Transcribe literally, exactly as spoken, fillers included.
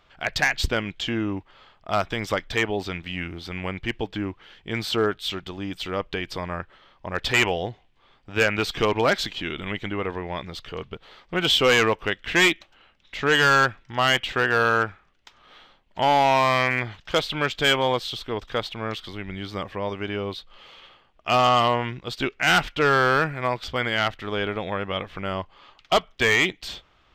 attach them to uh, things like tables and views. And when people do inserts or deletes or updates on our on our table, then this code will execute, and we can do whatever we want in this code. But let me just show you real quick. Create trigger, my trigger on customers table. Let's just go with customers because we've been using that for all the videos. Um, let's do after, and I'll explain the after later. Don't worry about it for now. Update.